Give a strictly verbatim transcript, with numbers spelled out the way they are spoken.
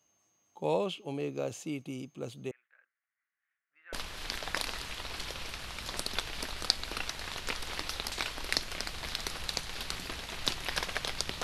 cos omega ct plus delta.